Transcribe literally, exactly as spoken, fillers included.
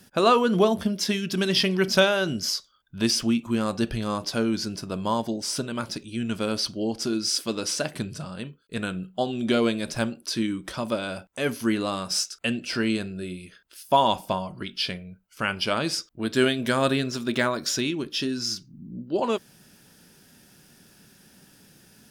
Hello and welcome to Diminishing Returns! This week we are dipping our toes into the Marvel Cinematic Universe waters for the second time, in an ongoing attempt to cover every last entry in the far, far-reaching franchise. We're doing Guardians of the Galaxy, which is one of